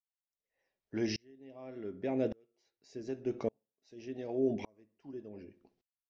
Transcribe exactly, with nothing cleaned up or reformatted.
Le général Bernadotte, ses aides de camp, ses généraux ont bravé tous les dangers.